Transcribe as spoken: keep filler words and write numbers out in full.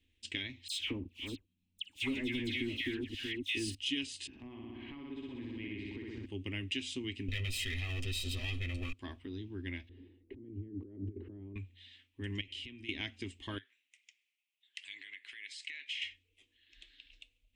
Okay, so what I'm going to do here is just uh, how this one is made is quite simple, but I'm just so we can demonstrate how this is all going to work properly. We're going to come in here, grab the crown. We're going to make him the active part. I'm going to create a sketch.